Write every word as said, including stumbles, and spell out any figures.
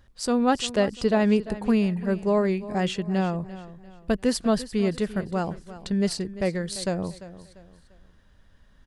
So much that, did I meet the Queen, her glory I should know. But this must be a different wealth, to miss it beggars so.